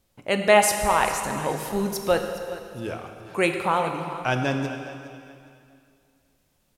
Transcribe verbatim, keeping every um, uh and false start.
And best priced in Whole Foods, but yeah, great quality. And then